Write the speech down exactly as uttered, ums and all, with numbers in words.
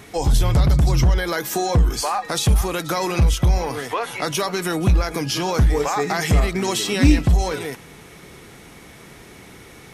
Jumped out the porch running like Forrest. I shoot for the goal and I'm scoring. I drop every week like I'm Jordan. I hit ignore, she ain't important.